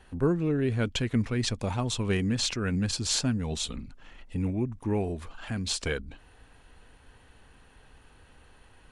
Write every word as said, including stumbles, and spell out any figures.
Burglary had taken place at the house of a Mister and Missus Samuelson in Wood Grove, Hampstead.